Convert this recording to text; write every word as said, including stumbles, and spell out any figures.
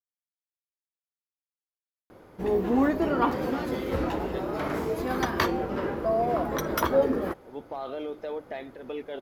뭐, 뭘 들으라? वो पागल होता है, वो टाइम टेबल कर